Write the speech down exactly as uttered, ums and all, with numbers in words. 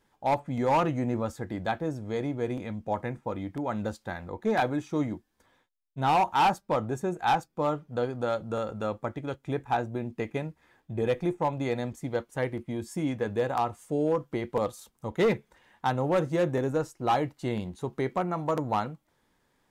of your university. That is very, very important for you to understand. Okay, I will show you. Now, as per, this is as per the, the, the, the particular clip has been taken directly from the N M C website. If you see that there are four papers, okay, and over here there is a slight change. So paper number one,